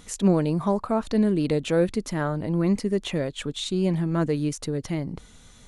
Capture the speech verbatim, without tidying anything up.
Next morning, Holcroft and Alida drove to town and went to the church which she and her mother used to attend.